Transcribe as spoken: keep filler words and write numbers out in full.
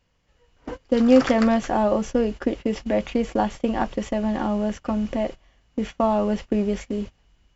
the new cameras are also equipped with batteries lasting up to Seven hours compared with four hours previously